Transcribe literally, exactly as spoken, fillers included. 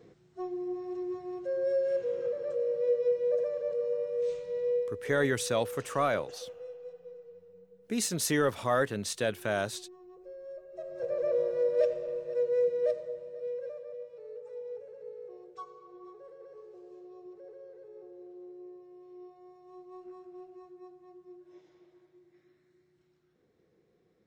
Prepare yourself for trials. Be sincere of heart and steadfast.